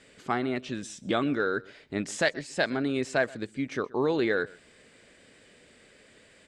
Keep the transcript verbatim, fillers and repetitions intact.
finances younger and set set money aside for the future earlier,